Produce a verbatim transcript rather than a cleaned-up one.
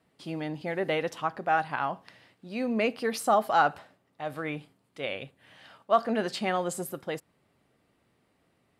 Human here today to talk about how you make yourself up every day. Welcome to the channel. This is the place